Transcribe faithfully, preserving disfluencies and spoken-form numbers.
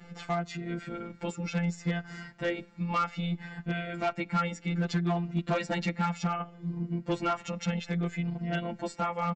trwać w posłuszeństwie tej mafii watykańskiej. Dlaczego? I to jest najciekawsza poznawczo część tego filmu, nie? No, postawa